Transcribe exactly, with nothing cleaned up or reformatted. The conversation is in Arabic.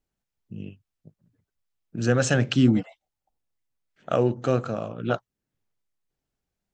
مم. زي مثلا الكيوي او الكاكا، لا.